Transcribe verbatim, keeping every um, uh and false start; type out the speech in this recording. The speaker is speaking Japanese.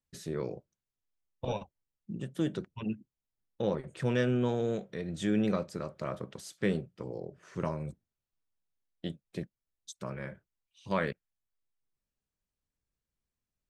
ですよ。あ、実を言うと、はい、去年のえじゅうにがつだったら、ちょっとスペインとフランス行ってましたね。はい。